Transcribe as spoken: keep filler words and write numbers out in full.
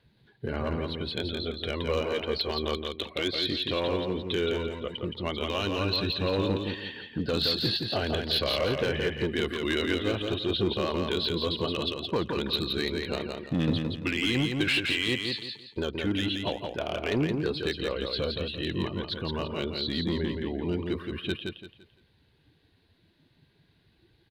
Wir haben jetzt bis Ende September etwa zweihundertdreißigtausend, äh, vielleicht nicht zweihundertdreiunddreißigtausend. Das ist eine Zahl, da hätten wir früher gesagt, das ist im Rahmen dessen, was man als Obergrenze sehen kann. Das Problem besteht natürlich auch darin, dass wir gleichzeitig eben eins Komma siebzehn Millionen Geflüchtete